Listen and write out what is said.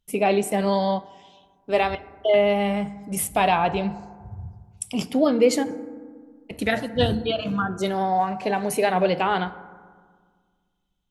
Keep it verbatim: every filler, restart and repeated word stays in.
musicali siano veramente disparati. Il tuo invece? E ti piace genere, immagino, anche la musica napoletana.